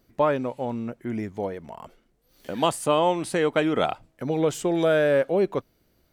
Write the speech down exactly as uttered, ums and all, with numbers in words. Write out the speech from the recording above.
Paino on ylivoimaa. Massa on se, joka jyrää. Ja mulla olisi sulle oikot